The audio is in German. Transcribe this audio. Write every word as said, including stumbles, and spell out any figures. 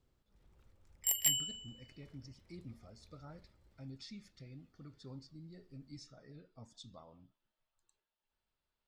Die Briten erklärten sich ebenfalls bereit, eine Chieftain-Produktionslinie in Israel aufzubauen.